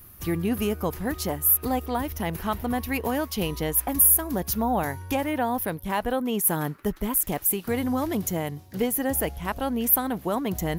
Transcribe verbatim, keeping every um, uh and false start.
your new vehicle purchase, like lifetime complimentary oil changes and so much more. Get it all from Capital Nissan, the best-kept secret in Wilmington. Visit us at Capital Nissan of Wilmington